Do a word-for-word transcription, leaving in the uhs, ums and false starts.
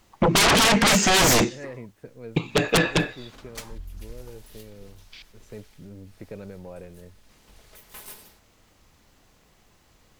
O que ele precise. É, então, mas o que tem uma noite boa, eu tenho, eu sempre fica na memória, né?